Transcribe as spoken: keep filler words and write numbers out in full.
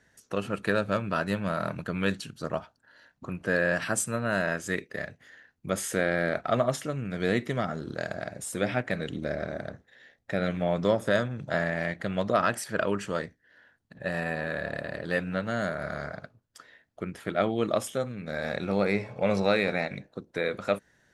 ستاشر كده فاهم، بعدين ما ما كملتش بصراحة. كنت حاسس ان انا زهقت يعني. بس آه، انا اصلا بدايتي مع ال- السباحة كان ال كان الموضوع فاهم، آه، كان الموضوع عكسي في الاول شوية. آه، لان انا كنت في الاول اصلا، آه، اللي هو ايه، وانا صغير يعني كنت بخاف